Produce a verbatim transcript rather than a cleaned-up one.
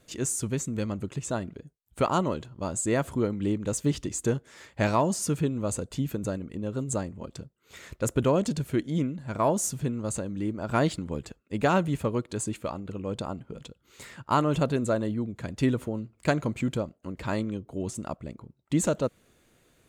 ist zu wissen, wer man wirklich sein will. Für Arnold war es sehr früh im Leben das Wichtigste, herauszufinden, was er tief in seinem Inneren sein wollte. Das bedeutete für ihn, herauszufinden, was er im Leben erreichen wollte, egal wie verrückt es sich für andere Leute anhörte. Arnold hatte in seiner Jugend kein Telefon, kein Computer und keine großen Ablenkungen. Dies hat